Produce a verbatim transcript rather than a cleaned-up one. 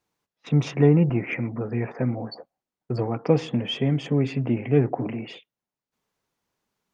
S imeslayen i d-yekcem Buḍyaf tamurt, d waṭas n uclim swayes i d-yegla deg wul-is.